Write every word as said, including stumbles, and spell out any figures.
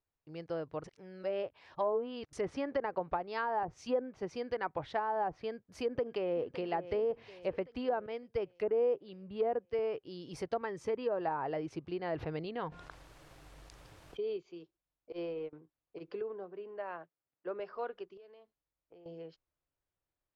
de por sí, hoy se sienten acompañadas, sien, se sienten apoyadas, sien, sienten que, que la T efectivamente cree, invierte y, y se toma en serio la, la disciplina del femenino. Sí, sí. Eh, el club nos brinda lo mejor que tiene. Eh,